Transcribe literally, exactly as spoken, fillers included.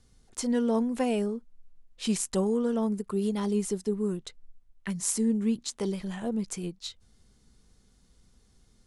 wrapped in a long veil, she stole along the green alleys of the wood, and soon reached the little hermitage.